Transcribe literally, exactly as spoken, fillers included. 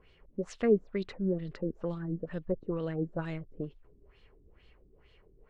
His face returned to its lines of habitual anxiety.